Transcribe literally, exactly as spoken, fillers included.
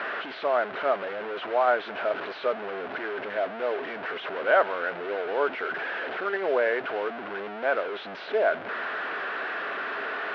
He saw him coming and was wise enough to suddenly appear to have no interest whatever in the old orchard, turning away toward the green meadows instead.